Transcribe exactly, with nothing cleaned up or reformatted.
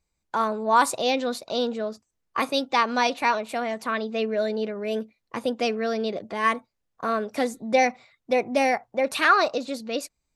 um, Los Angeles Angels, I think that Mike Trout and Shohei Ohtani, they really need a ring. I think they really need it bad um, because their their their their talent is just basically